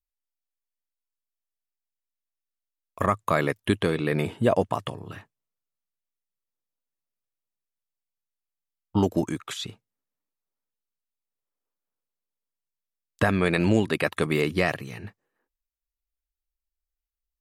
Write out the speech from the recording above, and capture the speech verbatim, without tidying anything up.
Rakkaille tytöilleni ja opatolle. Luku yksi. Tämmöinen multikätkö vie järjen.